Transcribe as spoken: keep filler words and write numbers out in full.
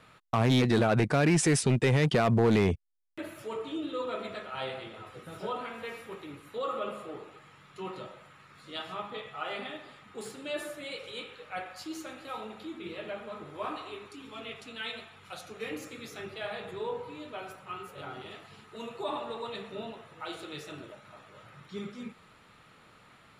आइए जिलाधिकारी से सुनते हैं क्या बोले। चौदह लोग अभी तक आए हैं यहाँ पे, चार सौ चौदह, चार सौ चौदह टोटल यहाँ पे आए हैं। उसमें से एक अच्छी संख्या उनकी भी है, लगभग एक सौ अस्सी, एक सौ नवासी स्टूडेंट्स की भी संख्या है जो कि राजस्थान से आए हैं। उनको हम लोगों ने होम आइसोलेशन में रखा हुआ है। किन किन